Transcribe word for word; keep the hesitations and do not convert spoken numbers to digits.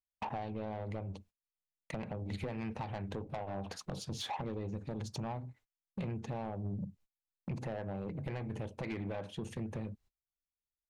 حاجة جامدة. كان قبل كده إن أنت عشان تبقى بتتخصص في حاجة زي الذكاء الاصطناعي، أنت أنت يعني كأنك بترتجل بقى، بتشوف أنت